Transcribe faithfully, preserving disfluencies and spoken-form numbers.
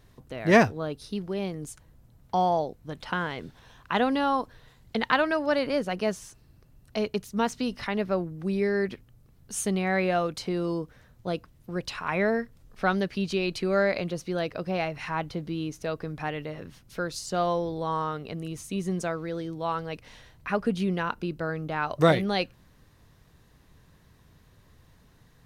there. Yeah. Like, he wins all the time. I don't know. And I don't know what it is. I guess it, it must be kind of a weird scenario to, like, retire from the P G A Tour and just be like, okay, I've had to be so competitive for so long, and these seasons are really long. Like, how could you not be burned out? Right. And, like,